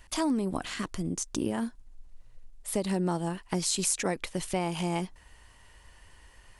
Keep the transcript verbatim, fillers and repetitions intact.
"Tell me what happened, dear," said her mother as she stroked the fair hair.